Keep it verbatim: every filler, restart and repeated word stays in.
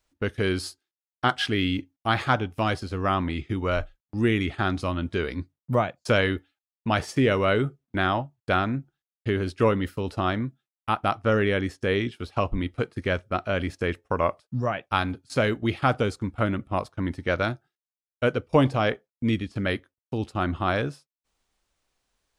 because actually I had advisors around me who were really hands-on and doing. Right. So my C O O now, Dan, who has joined me full-time, at that very early stage was helping me put together that early stage product. Right. And so we had those component parts coming together. At the point I needed to make full-time hires,